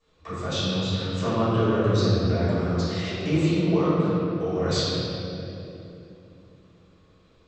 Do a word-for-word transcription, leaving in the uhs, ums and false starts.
professionals from underrepresented backgrounds. If you work or